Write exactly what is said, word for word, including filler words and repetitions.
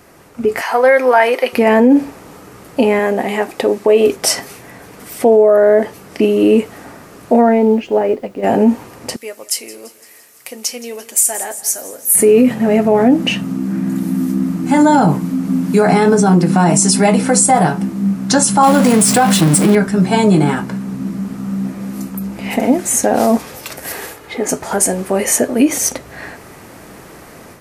be color light again, and I have to wait for the orange light again to be able to continue with the setup. So let's see, now we have orange. Hello, your Amazon device is ready for setup. Just follow the instructions in your companion app. Okay, so she has a pleasant voice at least.